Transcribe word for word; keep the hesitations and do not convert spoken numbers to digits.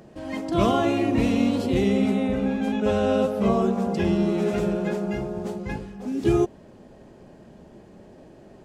Träum ich immer von dir.